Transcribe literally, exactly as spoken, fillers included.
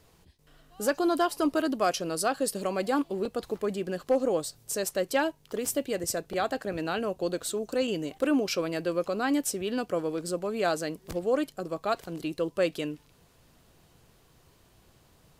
Законодавством передбачено захист громадян у випадку подібних погроз. Це стаття триста п'ятдесят п'ята Кримінального кодексу України «Примушування до виконання цивільно-правових зобов'язань», говорить адвокат Андрій Толпекін.